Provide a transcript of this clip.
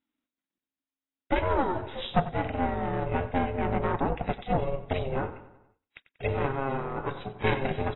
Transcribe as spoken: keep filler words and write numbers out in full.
Però ci sto per mettere camminato anche perché prima, fino a settembre, fino a